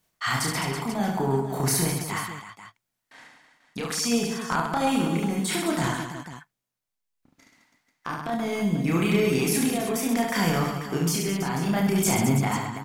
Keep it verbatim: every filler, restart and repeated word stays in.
아주 달콤하고 고소했다. 역시 아빠의 요리는 최고다. 아빠는 요리를 예술이라고 생각하여 음식을 많이 만들지 않는다.